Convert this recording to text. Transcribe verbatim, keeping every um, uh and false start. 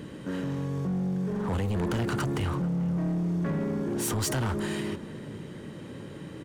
俺にもたれかかってよ。そうしたら